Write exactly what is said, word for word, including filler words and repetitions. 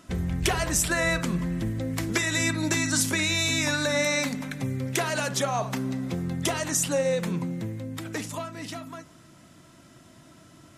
Geiles Leben, wir lieben dieses Feeling. Geiler Job, geiles Leben. Ich freue mich auf mein...